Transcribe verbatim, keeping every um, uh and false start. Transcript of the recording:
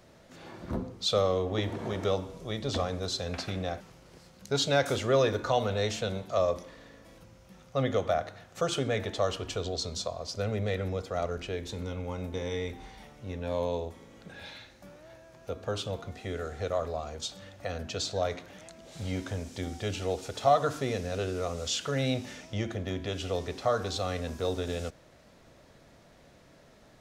So we, we, build, we designed this N T neck. This neck is really the culmination of, let me go back. First we made guitars with chisels and saws, then we made them with router jigs, and then one day, you know, the personal computer hit our lives. And just like you can do digital photography and edit it on a screen, you can do digital guitar design and build it in a